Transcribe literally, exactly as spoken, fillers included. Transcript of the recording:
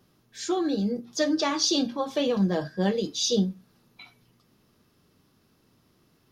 说明增加信托费用的合理性。